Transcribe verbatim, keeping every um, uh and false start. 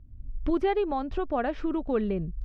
পূজারী মন্ত্র পড়া শুরু করলেন।